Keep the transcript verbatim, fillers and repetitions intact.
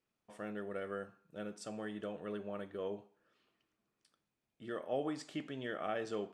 friend or whatever, and it's somewhere you don't really want to go, you're always keeping your eyes open